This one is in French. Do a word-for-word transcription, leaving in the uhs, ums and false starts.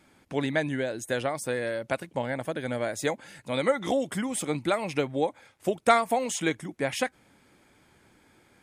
pour les manuels. C'était genre, c'est Patrick Morin, en fait de rénovation. On a mis un gros clou sur une planche de bois. Faut que tu enfonces le clou. Puis à chaque